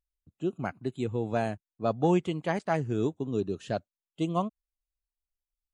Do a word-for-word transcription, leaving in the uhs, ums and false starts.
trước mặt Đức Giê-hô-va và bôi trên trái tay hữu của người được sạch, trên ngón